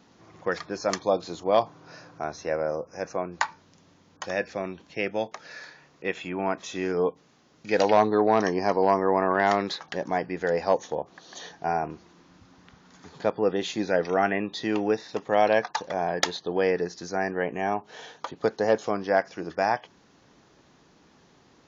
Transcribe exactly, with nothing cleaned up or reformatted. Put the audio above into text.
Of course, this unplugs as well, uh, so you have a headphone, the headphone cable. If you want to get a longer one, or you have a longer one around, it might be very helpful. Um, a couple of issues I've run into with the product, uh, just the way it is designed right now. If you put the headphone jack through the back,